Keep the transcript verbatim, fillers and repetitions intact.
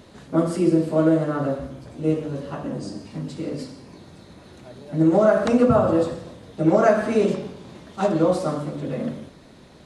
One season following another, laden with happiness and tears. And the more I think about it, the more I feel I've lost something today.